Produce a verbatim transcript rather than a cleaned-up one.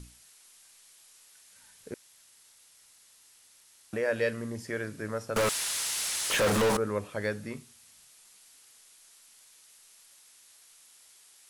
اللي هي اللي هي الميني سيريز دي مثلا تشيرنوبل والحاجات دي.